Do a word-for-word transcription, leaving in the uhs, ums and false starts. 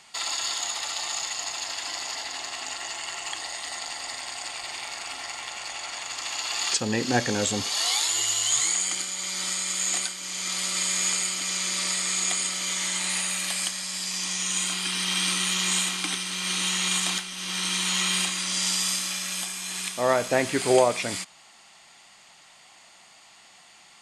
It's a neat mechanism. Alright, thank you for watching.